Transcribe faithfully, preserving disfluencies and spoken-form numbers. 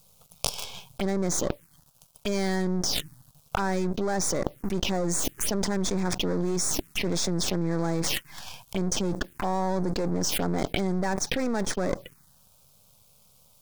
And I miss it. And I bless it, because sometimes you have to release traditions from your life and take all the goodness from it. And that's pretty much what